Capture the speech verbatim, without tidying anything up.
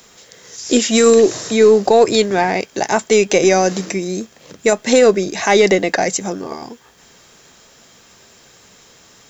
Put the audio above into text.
if you you go in right like after you get your degree your pay will be higher than the guys if I'm not wrong